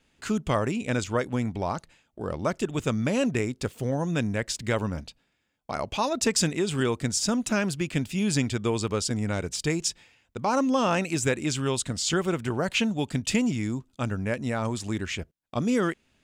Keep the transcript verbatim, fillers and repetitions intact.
Koot Party and his right-wing bloc were elected with a mandate to form the next government. While politics in Israel can sometimes be confusing to those of us in the United States, the bottom line is that Israel's conservative direction will continue under Netanyahu's leadership. Amir